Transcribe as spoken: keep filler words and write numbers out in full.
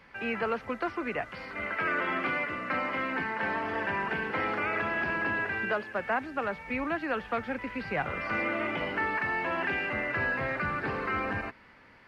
I de l'escultor Subirats. Dels petards, de les piules i dels focs artificials.